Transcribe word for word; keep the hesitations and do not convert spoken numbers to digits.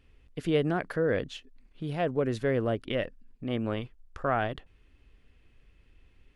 If he had not courage, he had what is very like it, namely, pride.